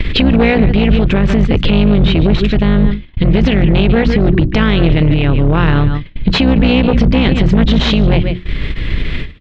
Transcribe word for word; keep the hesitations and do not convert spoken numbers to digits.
She would wear the beautiful dresses that came when she wished for them, and visit her neighbors who would be dying of envy all the while, and she would be able to dance as much as she wished.